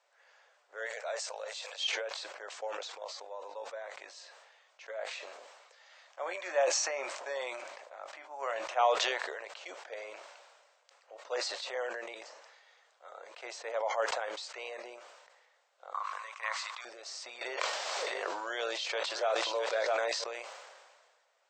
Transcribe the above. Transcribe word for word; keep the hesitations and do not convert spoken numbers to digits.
Very good isolation and stretch the piriformis muscle while the low back is traction. Now we can do that same thing. Uh, people who are antalgic or in acute pain will place a chair underneath uh, in case they have a hard time standing. Um, and they can actually do this seated. And it really stretches out the low back nicely.